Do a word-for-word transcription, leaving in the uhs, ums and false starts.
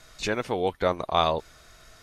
Jennifer walked down the aisle.